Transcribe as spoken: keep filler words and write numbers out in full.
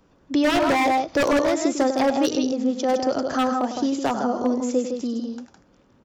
Beyond that, the owner sees on every individual to account for his or her own safety.